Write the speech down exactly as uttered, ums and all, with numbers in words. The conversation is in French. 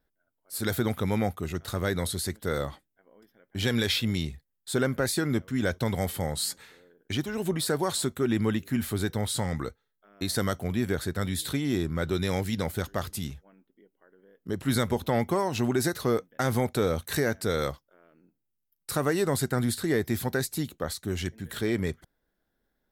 Cela fait donc un moment que je travaille dans ce secteur. J'aime la chimie. Cela me passionne depuis la tendre enfance. J'ai toujours voulu savoir ce que les molécules faisaient ensemble, et ça m'a conduit vers cette industrie et m'a donné envie d'en faire partie. Mais plus important encore, je voulais être inventeur, créateur. Travailler dans cette industrie a été fantastique parce que j'ai pu créer mes